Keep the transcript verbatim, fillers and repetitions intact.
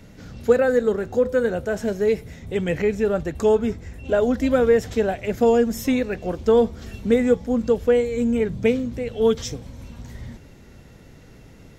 Fuera de los recortes de las tasas de emergencia durante COVID, la última vez que la F O M C recortó medio punto fue en el veintiocho.